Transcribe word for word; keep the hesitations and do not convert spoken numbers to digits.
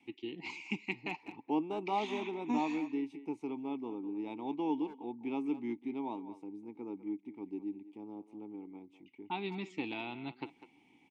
Peki. Ondan daha ziyade ben daha böyle değişik tasarımlar da olabilir. Yani o da olur. O biraz da büyüklüğüne bağlı mesela. Biz ne kadar büyüklük o dediğim dükkanı hatırlamıyorum ben çünkü. Abi mesela ne kadar